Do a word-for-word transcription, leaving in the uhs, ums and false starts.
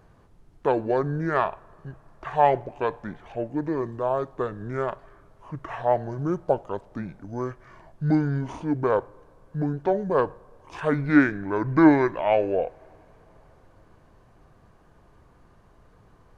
แต่ว่าเนี่ยทางปกติเขาก็เดินได้แต่เนี่ยคือทางมันไม่ปกติเว้ยมึงคือแบบมึงต้องแบบเขย่งแล้วเดินเอาอ่ะ